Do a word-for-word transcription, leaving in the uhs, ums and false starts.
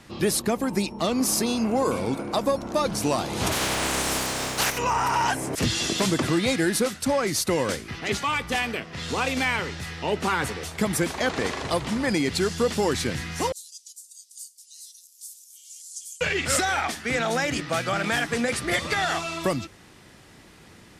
Discover the unseen world of A Bug's Life. I'm lost! From the creators of Toy Story. Hey, bartender, Bloody Mary. Oh, positive. Comes an epic of miniature proportions. So, being a ladybug automatically makes me a girl. From